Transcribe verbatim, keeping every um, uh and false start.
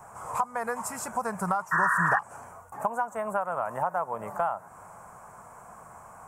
판매는 칠십 퍼센트나 줄었습니다. 평상시 행사를 많이 하다 보니까